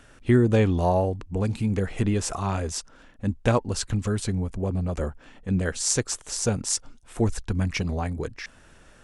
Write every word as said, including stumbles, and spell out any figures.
Here they lolled, blinking their hideous eyes, and doubtless conversing with one another in their sixth sense, fourth dimension language.